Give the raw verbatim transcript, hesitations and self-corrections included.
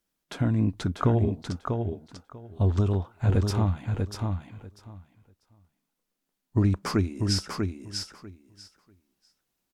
turning to gold, to gold, a little at a time, at a time. Reprise, reprise.